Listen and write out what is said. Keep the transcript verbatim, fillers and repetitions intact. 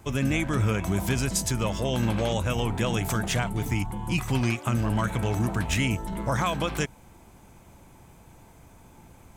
The neighborhood with visits to the hole-in-the-wall Hello Deli for a chat with the equally unremarkable Rupert G. Or how about the